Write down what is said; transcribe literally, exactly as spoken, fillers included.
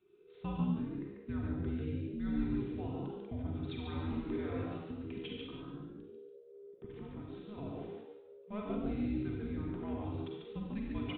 Suddenly, there would be merely the thought over the surrounding paths in the kitchen garden. But for myself, I believe that we are promised something much